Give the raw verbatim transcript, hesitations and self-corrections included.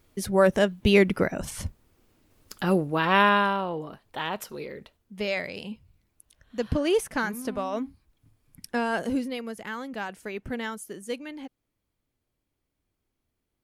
worth of beard growth. Oh, wow. That's weird. Very. The police constable, mm. uh, whose name was Alan Godfrey, pronounced that Zygmunt had